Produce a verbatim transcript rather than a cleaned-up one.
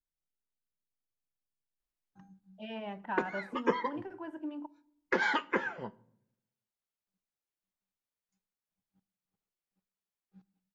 É, cara, assim, a única coisa que me incomoda.